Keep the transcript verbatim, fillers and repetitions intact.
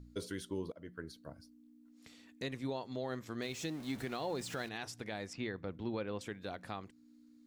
those three schools, I'd be pretty surprised. And if you want more information, you can always try and ask the guys here, but blue white illustrated dot com